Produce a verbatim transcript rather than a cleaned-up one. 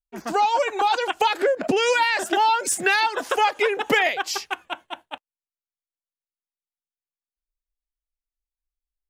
throwing motherfucker blue ass long snout fucking bitch.